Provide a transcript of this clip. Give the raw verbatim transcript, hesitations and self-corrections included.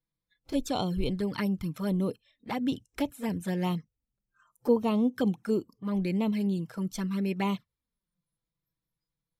thuê trọ ở huyện Đông Anh, thành phố Hà Nội đã bị cắt giảm giờ làm. Cố gắng cầm cự mong đến năm hai nghìn không trăm hai mươi ba.